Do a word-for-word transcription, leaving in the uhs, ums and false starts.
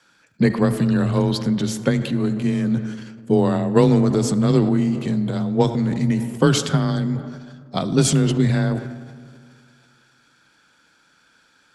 Nick Ruffin, your host, and just thank you again for uh, rolling with us another week, and uh, welcome to any first-time uh, listeners we have.